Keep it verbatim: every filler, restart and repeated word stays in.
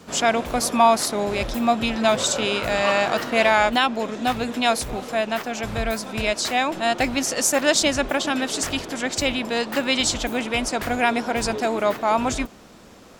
Obszaru kosmosu, jak i mobilności e, otwiera nabór nowych wniosków e, na to, żeby rozwijać się. E, tak więc serdecznie zapraszamy wszystkich, którzy chcieliby dowiedzieć się czegoś więcej o programie Horyzont Europa. O możliwości